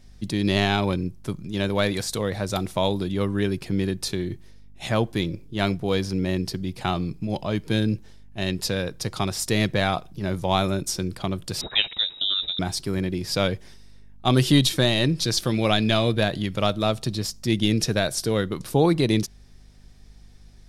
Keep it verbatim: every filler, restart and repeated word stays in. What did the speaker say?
you do now and the, you know, the way that your story has unfolded, you're really committed to helping young boys and men to become more open and to, to kind of stamp out, you know, violence and kind of dis- masculinity. So I'm a huge fan just from what I know about you, but I'd love to just dig into that story. But before we get into